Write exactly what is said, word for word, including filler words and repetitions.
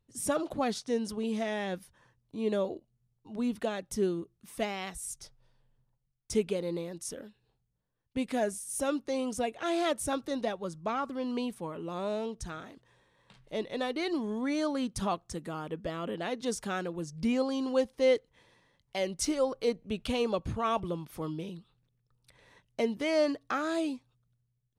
some questions we have, you know, we've got to fast to get an answer. Because some things, like I had something that was bothering me for a long time. And and I didn't really talk to God about it. I just kind of was dealing with it until it became a problem for me. And then I